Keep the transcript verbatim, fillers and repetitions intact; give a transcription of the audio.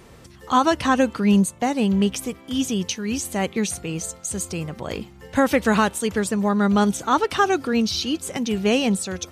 Avocado Green's bedding makes it easy to reset your space sustainably. Perfect for hot sleepers in warmer months, Avocado Green sheets and duvet inserts